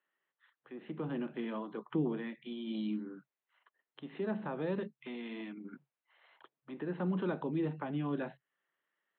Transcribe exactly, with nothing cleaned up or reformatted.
principios de, no- eh, de octubre, y quisiera saber, eh, me interesa mucho la comida española,